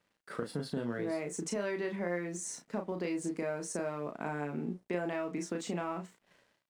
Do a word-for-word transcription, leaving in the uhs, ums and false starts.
Christmas memories. Right. So Taylor did hers a couple days ago. So um, Bill and I will be switching off